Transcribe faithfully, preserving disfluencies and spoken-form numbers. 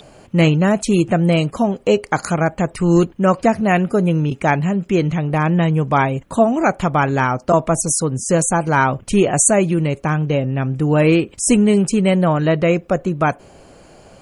ในหน้าที่ตำแหน่งของเอกอัครราชทูตนอกจากนั้นก็ยังมีการหั่นเปลี่ยนทางด้านนโยบายของรัฐบาลลาวต่อประชาชนเชื้อชาติลาวที่อาศัยอยู่ในต่างแดนนําด้วยสิ่งหนึ่งที่แน่นอนและได้ปฏิบัติ